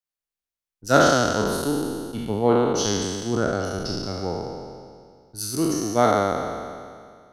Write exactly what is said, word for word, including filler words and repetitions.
Zanim stół i powoli przejść w górę aż do głowy. Zwróć uwagę